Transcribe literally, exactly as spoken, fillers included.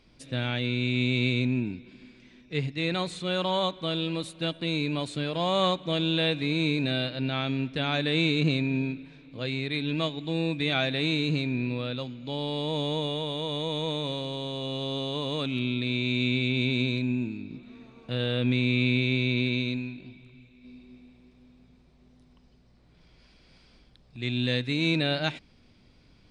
نستعين اهدنا الصراط المستقيم صراط الذين أنعمت عليهم غير المغضوب عليهم ولا الضالين آمين. للذين أحسنوا